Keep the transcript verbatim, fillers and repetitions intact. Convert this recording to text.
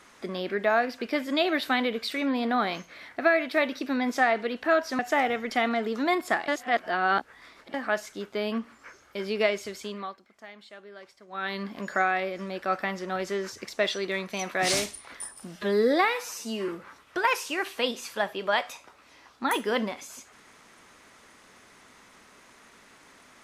the neighbor dogs because the neighbors find it extremely annoying. I've already tried to keep him inside, but he pouts outside every time I leave him inside. Uh, the husky thing. As you guys have seen multiple times, Shelby likes to whine and cry and make all kinds of noises, especially during Fan Friday. Bless you. Bless your face, Fluffy Butt. My goodness.